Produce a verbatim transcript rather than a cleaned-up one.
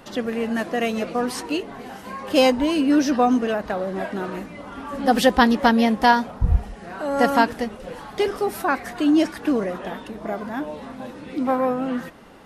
Jeszcze byli na terenie Polski, kiedy już bomby latały nad nami. Dobrze pani pamięta te fakty? Tylko fakty, niektóre takie, prawda? Bo